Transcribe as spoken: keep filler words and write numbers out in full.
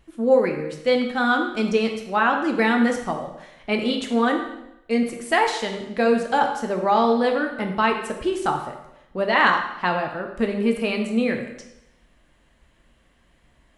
Warriors then come and dance wildly round this pole, and each one in succession goes up to the raw liver and bites a piece off it, without, however, putting his hands near it.